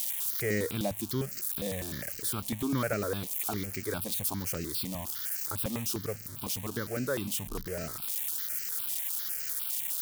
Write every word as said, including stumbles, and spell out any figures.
que la actitud, eh, su actitud no era la de alguien que quiere hacerse famoso allí, sino hacerlo en su pro- por su propia cuenta y en su propia